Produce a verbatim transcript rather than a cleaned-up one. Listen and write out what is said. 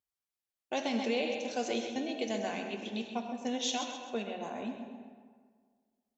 Roedd e'n grêt achos aethon ni gyda nain i brynu popeth yn y siop, bwynio lai.